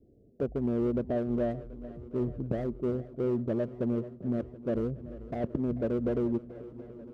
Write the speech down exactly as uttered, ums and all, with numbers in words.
तो तुम्हें ये बताऊंगा कि इस भाई को कोई गलत समझ मत करे। आपने बड़े बड़े